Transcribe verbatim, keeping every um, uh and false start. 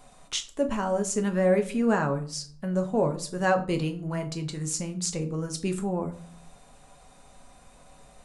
reached the palace in a very few hours, and the horse, without bidding, went into the same stable as before.